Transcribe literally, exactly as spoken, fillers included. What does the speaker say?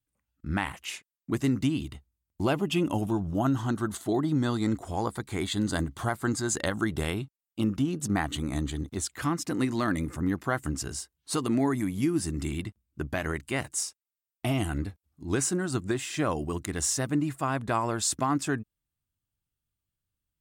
Match with Indeed. Leveraging over one hundred forty million qualifications and preferences every day, Indeed's matching engine is constantly learning from your preferences. So the more you use Indeed, the better it gets. And listeners of this show will get a seventy-five dollars sponsored